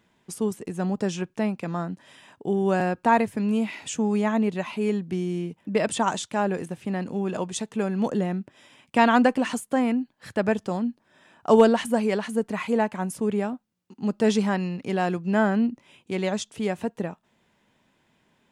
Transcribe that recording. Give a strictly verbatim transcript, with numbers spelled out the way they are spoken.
خصوص إذا مو تجربتين كمان، وبتعرف منيح شو يعني الرحيل بأبشع أشكاله إذا فينا نقول، أو بشكله المؤلم. كان عندك لحظتين اختبرتهم. أول لحظة هي لحظة رحيلك عن سوريا متجها إلى لبنان يلي عشت فيها فترة.